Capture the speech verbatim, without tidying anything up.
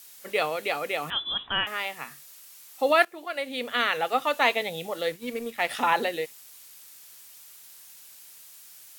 เดี๋ยวเดี๋ยวเดี๋ยวให้ค่ะเพราะว่าทุกคนในทีมอ่านแล้วก็เข้าใจกันอย่างนี้หมดเลยพี่ไม่มีใครค้านอะไรเลย